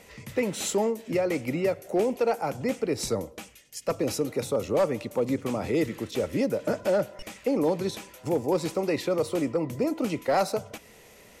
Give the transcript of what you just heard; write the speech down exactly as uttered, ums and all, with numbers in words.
Tem som e alegria contra a depressão. Você está pensando que é só jovem que pode ir para uma rave e curtir a vida? Uh-uh. Em Londres, vovôs estão deixando a solidão dentro de casa